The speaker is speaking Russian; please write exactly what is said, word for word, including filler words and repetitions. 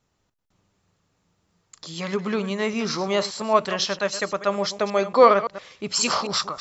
я люблю ненавижу у меня смотришь это все потому что мой город и психушка